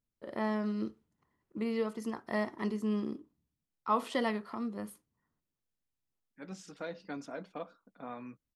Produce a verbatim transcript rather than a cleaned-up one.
ähm, wie du auf diesen, äh, an diesen Aufsteller gekommen bist. Ja, das ist eigentlich ganz einfach. Ähm,